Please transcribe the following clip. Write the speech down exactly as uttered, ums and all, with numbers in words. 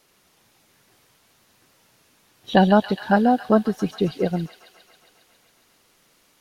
Charlotte Kalla konnte sich durch ihren